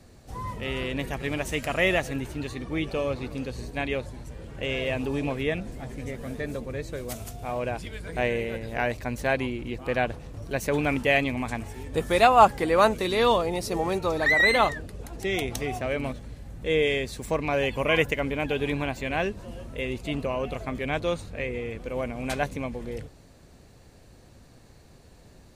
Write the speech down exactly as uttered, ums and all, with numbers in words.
Eh, en estas primeras seis carreras, en distintos circuitos, distintos escenarios, eh, anduvimos bien, así que contento por eso y bueno, ahora eh, a descansar y, y esperar la segunda mitad de año con más ganas. ¿Te esperabas que levante Leo en ese momento de la carrera? Sí, sí, sabemos eh, su forma de correr este campeonato de turismo nacional, eh, distinto a otros campeonatos, eh, pero bueno, una lástima porque